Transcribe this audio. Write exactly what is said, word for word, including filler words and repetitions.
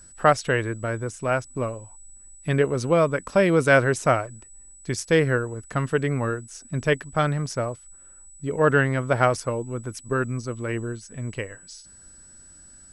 prostrated by this last blow, and it was well that Clay was at her side, to stay her with comforting words, and take upon himself the ordering of the household with its burdens of labors and cares.